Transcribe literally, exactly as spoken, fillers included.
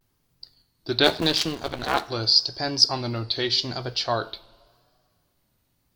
The definition of an atlas depends on the notation of a chart.